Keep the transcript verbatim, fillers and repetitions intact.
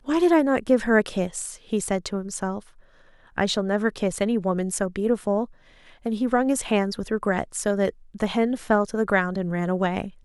"Why did I not give her a kiss?" he said to himself. "I shall never kiss any woman so beautiful." And he wrung his hands with regret, so that the hen fell to the ground and ran away.